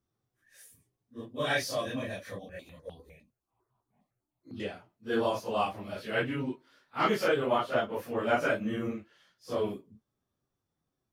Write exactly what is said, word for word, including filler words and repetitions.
What I saw, they might have trouble making a bowl game. Yeah, they lost a lot from last year. I do. I'm excited to watch that before. That's at noon, so